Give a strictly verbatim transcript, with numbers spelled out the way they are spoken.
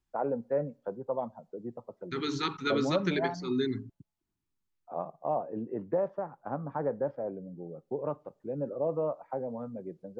تتعلم تاني، فدي طبعا دي طاقه سلبيه. ده بالظبط ده بالظبط اللي يعني بيحصل لنا. اه اه الدافع اهم حاجه، الدافع اللي من جواك وارادتك، لان الاراده حاجه مهمه جدا.